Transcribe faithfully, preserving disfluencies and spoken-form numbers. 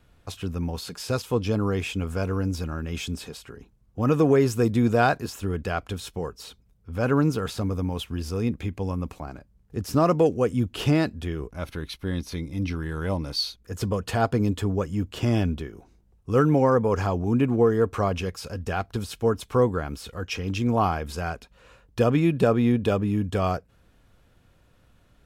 foster the most successful generation of veterans in our nation's history. One of the ways they do that is through adaptive sports. Veterans are some of the most resilient people on the planet. It's not about what you can't do after experiencing injury or illness. It's about tapping into what you can do. Learn more about how Wounded Warrior Project's adaptive sports programs are changing lives at w w w dot